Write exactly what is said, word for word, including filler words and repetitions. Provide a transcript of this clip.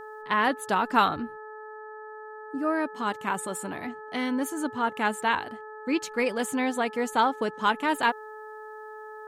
ads dot com. You're a podcast listener, and this is a podcast ad. Reach great listeners like yourself with podcast ads.